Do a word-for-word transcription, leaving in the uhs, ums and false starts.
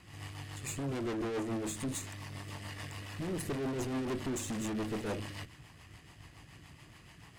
Czyż nie mogę było wymyślić? Nie, wtedy można nie dopuścić, żeby to tak.